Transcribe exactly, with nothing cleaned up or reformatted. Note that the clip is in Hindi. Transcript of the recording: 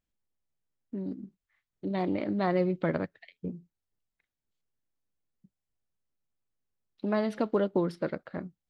हम्म, मैंने मैंने भी पढ़ रखा है ये। मैंने इसका पूरा कोर्स कर रखा है।